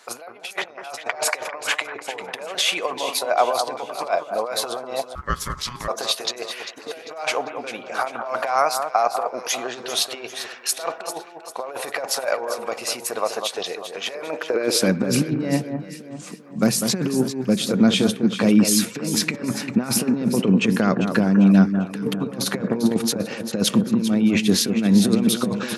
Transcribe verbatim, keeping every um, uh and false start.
Zdravím všechny názorské fanoušky po delší odmlce a vlastně po prvé nové sezóně dvacet čtyři. Je to váš oblíbený handballcast a to u příležitosti startu kvalifikace Euro dva tisíce dvacet čtyři. Žen, které se ve Zlíně ve středu ve čtvrt na šest utkají s Finskem. Následně potom čeká utkání na polské polovovce. V té skupině mají ještě silné Nizozemsko.